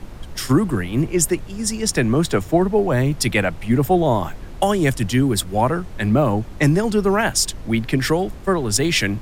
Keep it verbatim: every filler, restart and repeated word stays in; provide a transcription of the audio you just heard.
TruGreen is the easiest and most affordable way to get a beautiful lawn. All you have to do is water and mow, and they'll do the rest. Weed control, fertilization,